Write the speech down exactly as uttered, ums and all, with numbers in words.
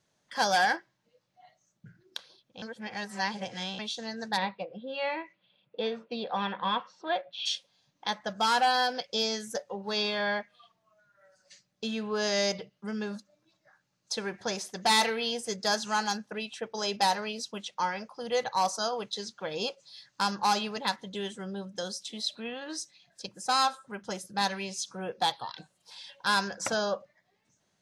color. Englishman is I had name. Information in the back, and here is the on-off switch. At the bottom is where you would remove to replace the batteries. It does run on three triple A batteries, which are included also, which is great. Um, all you would have to do is remove those two screws, take this off, replace the batteries, screw it back on. Um, so